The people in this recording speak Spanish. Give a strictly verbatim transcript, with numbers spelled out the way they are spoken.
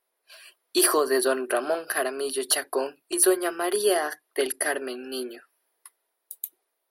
Hijo de don Ramón Jaramillo Chacón y doña María del Carmen Niño.